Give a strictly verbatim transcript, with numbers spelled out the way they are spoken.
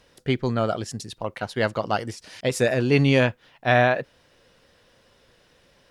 People know that listen to this podcast. We have got like this, it's a, a linear uh,